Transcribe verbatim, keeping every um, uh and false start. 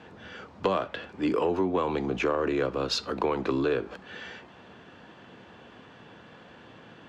But the overwhelming majority of us are going to live.